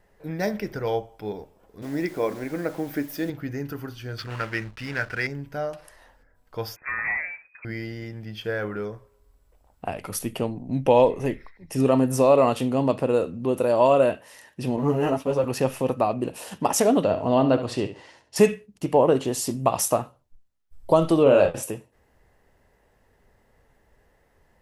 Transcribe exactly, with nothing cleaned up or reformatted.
Neanche troppo. Non mi ricordo, mi ricordo una confezione in cui dentro forse ce ne sono una ventina, trenta. Costa quindici euro. Eh, costicchia un, un po', sì, ti dura mezz'ora, una cingomba per due o tre ore, diciamo, non è una spesa così affordabile. Ma secondo te, una domanda così, se tipo ora dicessi basta, quanto dureresti?